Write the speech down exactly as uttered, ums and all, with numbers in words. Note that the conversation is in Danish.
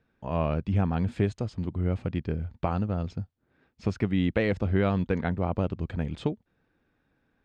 og de her mange fester, som du kan høre fra dit øh, barneværelse. Så skal vi bagefter høre om dengang, du arbejdede på Kanal to.